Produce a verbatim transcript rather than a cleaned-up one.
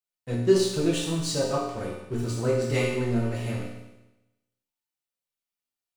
and this Featherstone sat upright with his legs dangling out of a hammock.